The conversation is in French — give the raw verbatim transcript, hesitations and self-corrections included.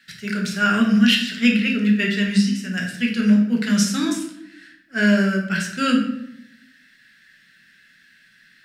C'était comme ça, oh, moi je suis réglée comme du papier à musique, ça n'a strictement aucun sens, euh, parce que